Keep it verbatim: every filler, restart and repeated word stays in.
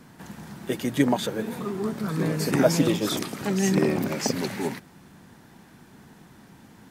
Et que Dieu marche avec vous. C'est merci de Jésus. Amen. Merci beaucoup.